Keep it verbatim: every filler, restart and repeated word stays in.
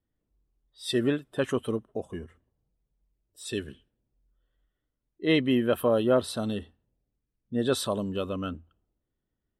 Sevil tək oturub oxuyur. Sevil. Ey bir vəfa yar səni, necə salım yada mən?